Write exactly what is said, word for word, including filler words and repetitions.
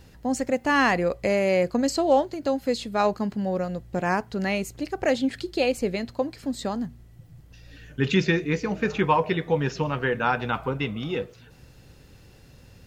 Bom, secretário, é, começou ontem, então, o Festival Campo Mourão no Prato, né? Explica pra gente o que é esse evento, como que funciona. Letícia, esse é um festival que ele começou, na verdade, na pandemia,